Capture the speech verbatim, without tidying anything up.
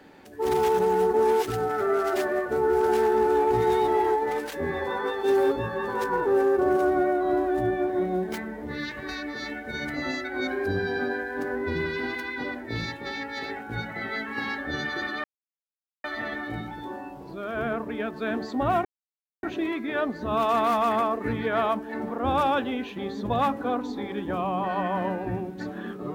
Zem smaršīgiem zāriem, brāļīši vakars ir jauks.